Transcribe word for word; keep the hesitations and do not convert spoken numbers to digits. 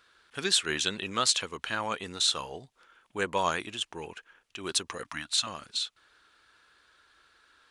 For this reason, it must have a power in the soul, whereby it is brought to its appropriate size.